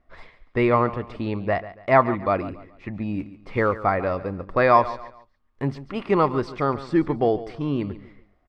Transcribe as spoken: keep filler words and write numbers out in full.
They aren't a team that everybody should be terrified of in the playoffs. And speaking of this term Super Bowl team,